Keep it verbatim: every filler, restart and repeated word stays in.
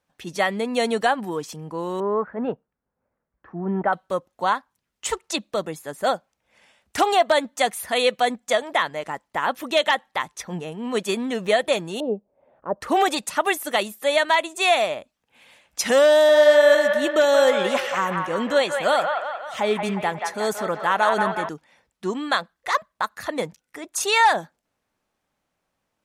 피지 않는 연유가 무엇인고 하니 둔가법과 축지법을 써서 동해 번쩍 서해 번쩍 남해 갔다 북에 갔다 총행무진 누벼대니 아 도무지 잡을 수가 있어야 말이지. 저기 멀리 함경도에서 할빈당 처소로 날아오는데도 눈만 깜빡하면 끝이야.